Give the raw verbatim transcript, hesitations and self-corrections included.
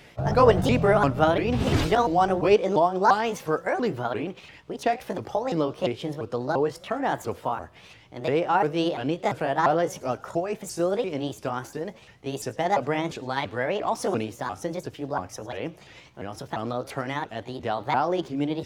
Going deeper on voting, if you don't want to wait in long lines for early voting, we checked for the polling locations with the lowest turnout so far. And they are the Anita Ferrales uh, Coy facility in East Austin, the Cepeda Branch Library, also in East Austin, just a few blocks away. And we also found low turnout at the Del Valle Community